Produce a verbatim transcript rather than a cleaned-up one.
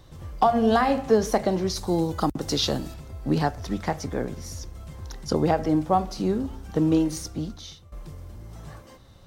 Unlike the secondary school competition, we have three categories. So we have the impromptu, the main speech,